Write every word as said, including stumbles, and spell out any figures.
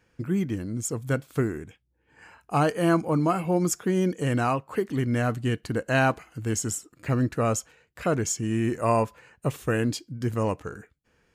ingredients of that food. I am on my home screen and I'll quickly navigate to the app. This is coming to us courtesy of a French developer.